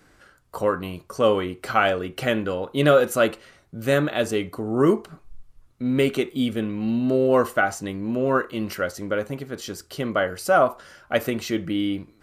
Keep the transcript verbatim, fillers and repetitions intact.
Courtney, Chloe, Kylie, Kendall, you know, it's like them as a group make it even more fascinating, more interesting. But I think if it's just Kim by herself, I think she would be